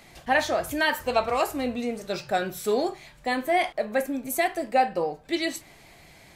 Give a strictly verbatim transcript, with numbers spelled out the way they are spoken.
Хорошо, семнадцатый вопрос, мы близимся тоже к концу. В конце восьмидесятых годов перес...